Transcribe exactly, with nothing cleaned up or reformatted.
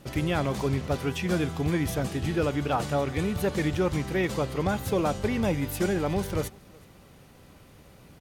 Tignano, con il patrocinio del comune di Sant'Egidio alla Vibrata, organizza per i giorni tre e quattro marzo la prima edizione della mostra